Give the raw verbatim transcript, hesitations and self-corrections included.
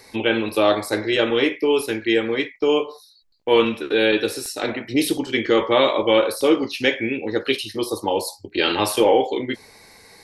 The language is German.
rumrennen und sagen Sangria Mojito, Sangria Mojito. Und äh, das ist angeblich nicht so gut für den Körper, aber es soll gut schmecken und ich habe richtig Lust, das mal auszuprobieren. Hast du auch irgendwie